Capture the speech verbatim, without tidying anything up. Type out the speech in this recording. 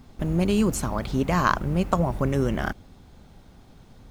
มันไม่ได้หยุดเสาร์อาทิตย์อะมันไม่ตรงกับคนอื่นอะ